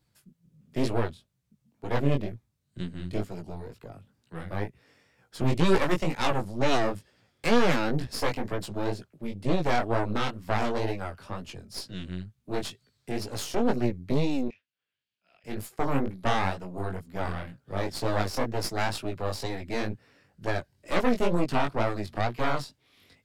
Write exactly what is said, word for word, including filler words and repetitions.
these words, whatever you do, mm-hmm. do it for the glory of God. Right. Right? So we do everything out of love, and second principle is we do that while not violating our conscience, mm-hmm. which is assumedly being informed by the Word of God. Right. Right? So I said this last week, but I'll say it again, that everything we talk about on these podcasts